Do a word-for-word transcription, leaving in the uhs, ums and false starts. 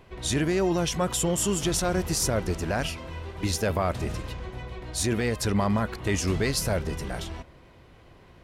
Zirveye ulaşmak sonsuz cesaret ister dediler, biz de var dedik. Zirveye tırmanmak tecrübe ister dediler.